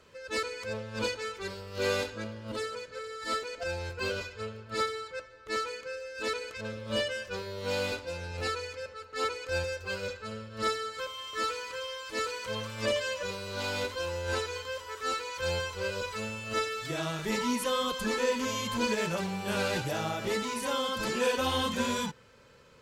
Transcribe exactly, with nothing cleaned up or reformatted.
tous les lits, tous les langues, il y avait dix ans, tous les langues.